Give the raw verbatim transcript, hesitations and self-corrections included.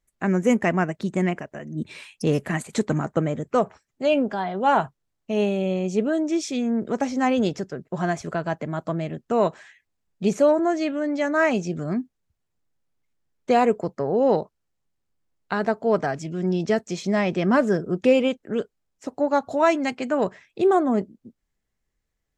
あの、前回まだ聞いてない方に、えー、関してちょっとまとめると、前回は、えー、自分自身、私なりにちょっとお話伺ってまとめると、理想の自分じゃない自分であることを、ああだこうだ自分にジャッジしないで、まず受け入れる。そこが怖いんだけど、今の